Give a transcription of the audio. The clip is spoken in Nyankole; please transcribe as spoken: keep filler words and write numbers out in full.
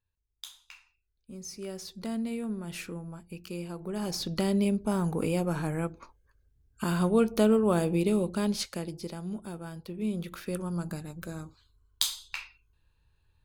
Ensi ya Sudan ey'omu mashuuma ekehagura aha Sudan empango ey'abaharabu ahabwa orutaro orwabireho kandi kikarugiramu abantu baingi kuferwa amagara gaabo.